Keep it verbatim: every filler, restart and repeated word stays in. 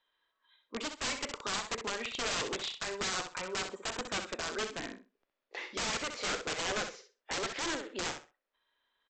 We're just like the classic murder she wrote, which I love. I love this episode for that reason. Yeah, I did too. Like, I was, I was kind of, you know,